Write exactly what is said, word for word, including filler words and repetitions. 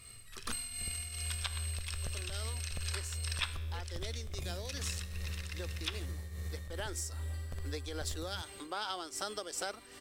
Otro lado es a tener indicadores de optimismo, de esperanza, de que la ciudad va avanzando a pesar